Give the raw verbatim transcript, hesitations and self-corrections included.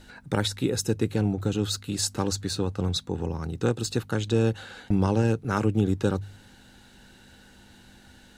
pražský estetik Jan Mukařovský stal spisovatelem z povolání. To je prostě v každé malé národní literatuře.